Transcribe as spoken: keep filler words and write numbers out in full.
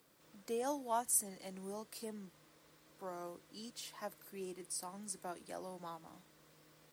Dale Watson and Will Kimbrough each have created songs about Yellow Mama.